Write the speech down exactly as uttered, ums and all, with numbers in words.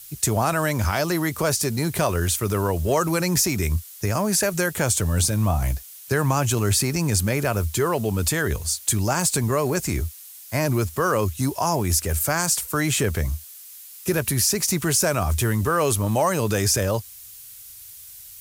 to honoring highly requested new colors for their award-winning seating, they always have their customers in mind. Their modular seating is made out of durable materials to last and grow with you. And with Burrow, you always get fast, free shipping. Get up to sixty percent off during Burrow's Memorial Day sale